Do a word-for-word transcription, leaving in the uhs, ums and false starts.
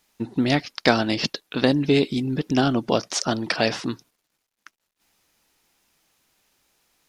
Und merkt gar nicht, wenn wir ihn mit Nanobots angreifen.